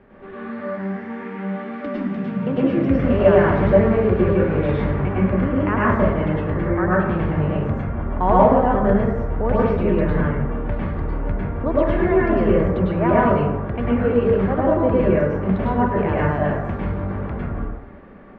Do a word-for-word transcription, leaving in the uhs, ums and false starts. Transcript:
Introducing A I generated video creation and complete asset management for your marketing campaigns, all without limits or studio time. We'll turn your ideas into reality and create incredible videos and photography assets.